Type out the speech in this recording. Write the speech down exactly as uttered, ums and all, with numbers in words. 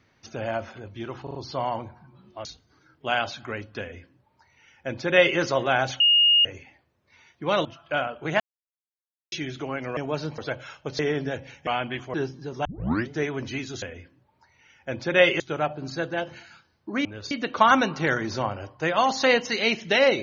To have a beautiful song on last great day. And today is a last great day. You want to, uh, we have issues going around. It wasn't, let's say, in the, on before the, the last great day when Jesus said. And today it stood up and said that. Read the commentaries on it. They all say it's the eighth day.